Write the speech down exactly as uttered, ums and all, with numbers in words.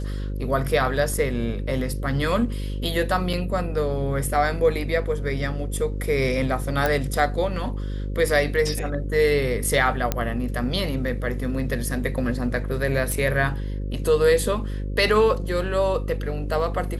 igual que hablas el, el español. Y yo también cuando estaba en Bolivia, pues veía mucho que en la zona del Chaco, ¿no? Pues ahí Sí, precisamente se habla guaraní también y me pareció muy interesante como en Santa Cruz de la Sierra y todo eso. Pero yo lo te preguntaba particularmente